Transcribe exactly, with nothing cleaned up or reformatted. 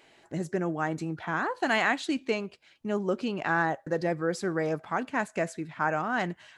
has been a winding path. And I actually think, you know, looking at the diverse array of podcast guests we've had on,